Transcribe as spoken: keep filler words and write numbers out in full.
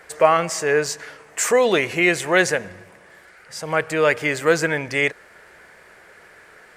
response is, truly, he is risen. Some might do like, he is risen indeed.